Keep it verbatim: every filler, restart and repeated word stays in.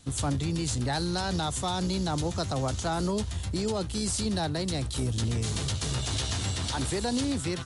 Mifandrina izy ny alina na afahany namoaka tao an-trano io ankizy nalainy ankeriny. Any velany